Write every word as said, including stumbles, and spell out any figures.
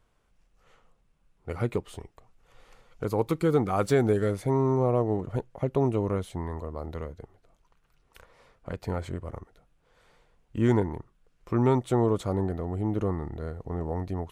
내가 할 게 없으니까. 그래서 어떻게든 낮에 내가 생활하고 화, 활동적으로 할 수 있는 걸 만들어야 됩니다. 파이팅 하시기 바랍니다. 이은혜님, 불면증으로 자는 게 너무 힘들었는데 오늘 웡디 목,